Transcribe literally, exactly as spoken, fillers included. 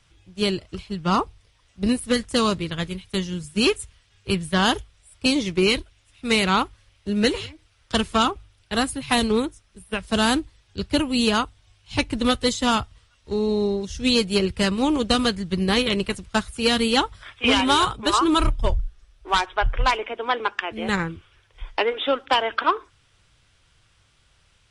ديال الحلبه. بالنسبه للتوابل غادي نحتاجو الزيت، ابزار، سكينجبير، حميره، الملح، قرفه، راس الحانوت، الزعفران، الكرويه، حك دمطيشه وشويه ديال الكمون وضماد البنه، يعني كتبقى اختياريه، والماء باش نمرقو. واه تبارك الله عليك، هادو هما المقادير. نعم. غادي نمشيو للطريقه.